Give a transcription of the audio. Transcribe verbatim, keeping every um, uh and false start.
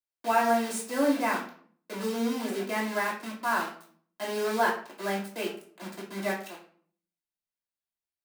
While I was still in doubt, the balloon was again wrapped in clouds, and we were left with blank space and to conjecture.